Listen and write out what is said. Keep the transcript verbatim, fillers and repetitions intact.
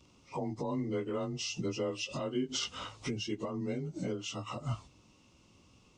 Compon de grans deserts àrids, principalment el Sàhara.